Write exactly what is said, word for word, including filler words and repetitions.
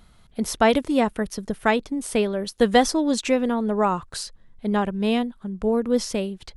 In spite of the efforts of the frightened sailors, the vessel was driven on the rocks, and not a man on board was saved.